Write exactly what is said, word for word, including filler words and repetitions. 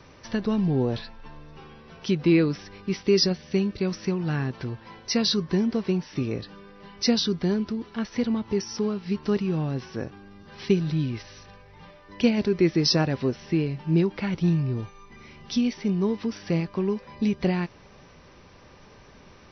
do amor. Que Deus esteja sempre ao seu lado, te ajudando a vencer, te ajudando a ser uma pessoa vitoriosa, feliz. Quero desejar a você meu carinho, que esse novo século lhe traga